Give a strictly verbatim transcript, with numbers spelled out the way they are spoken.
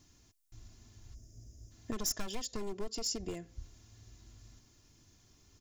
Расскажи что-нибудь о себе.